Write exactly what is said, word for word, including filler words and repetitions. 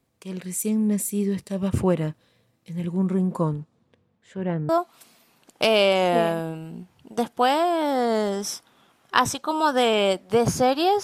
que el recién nacido estaba afuera, en algún rincón, llorando. Eh, sí. Después, así como de, de series,